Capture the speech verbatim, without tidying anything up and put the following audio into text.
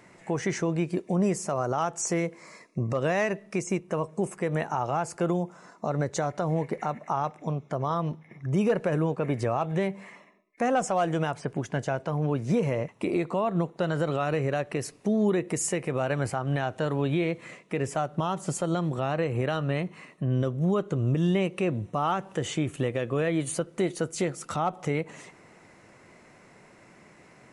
कोशिश होगी कि उन्हीं सवालात से बग़ैर किसी तवक्कुफ़ के मैं आगाज़ करूं, और मैं चाहता हूं कि अब आप उन तमाम दीगर पहलुओं का भी जवाब दें। पहला सवाल जो मैं आपसे पूछना चाहता हूं वो ये है कि एक और नुक्ता नज़र गार हिरा के इस पूरे किस्से के बारे में सामने आता है, और वो ये कि रिसालत मआब सल्लल्लाहु अलैहि वसल्लम गार हिरा में नबूवत मिलने के बाद तशरीफ़ ले गए। गोया ये जो सच्चे सच्चे ख्वाब थे